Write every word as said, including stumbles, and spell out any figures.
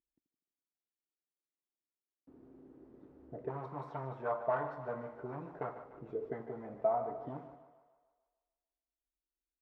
Aqui nós mostramos já a parte da mecânica que já foi implementada aqui.